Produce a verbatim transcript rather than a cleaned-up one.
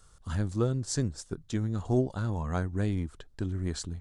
I have learned since that during a whole hour I raved deliriously.